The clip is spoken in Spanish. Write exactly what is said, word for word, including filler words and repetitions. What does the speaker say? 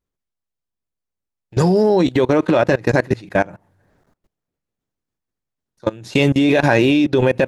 No, y yo creo que lo va a tener que sacrificar. Son cien gigas ahí, tú metes